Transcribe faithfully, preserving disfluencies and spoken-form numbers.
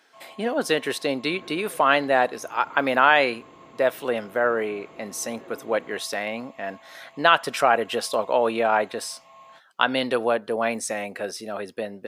You know what's interesting? Do you do you find that is I, I mean I definitely am very in sync with what you're saying, and not to try to just talk. Oh yeah, I just I'm into what Dwayne's saying because you know he's been